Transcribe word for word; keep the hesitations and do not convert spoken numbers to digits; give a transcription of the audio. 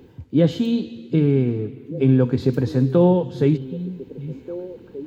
Y allí, eh, en lo que se presentó, se hizo